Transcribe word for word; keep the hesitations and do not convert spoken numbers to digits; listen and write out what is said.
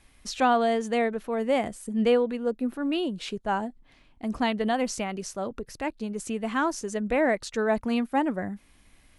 Estralla is there before this, and they will be looking for me, she thought, and climbed another sandy slope, expecting to see the houses and barracks directly in front of her.